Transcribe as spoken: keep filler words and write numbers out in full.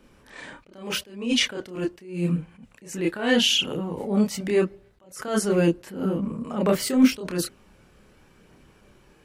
Потому что меч, который ты извлекаешь, он тебе подсказывает обо всем, что происходит.